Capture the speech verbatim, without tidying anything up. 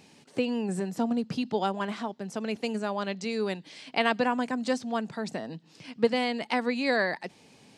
things and so many people I want to help and so many things I want to do. And, and I, but I'm like, I'm just one person. But then every year,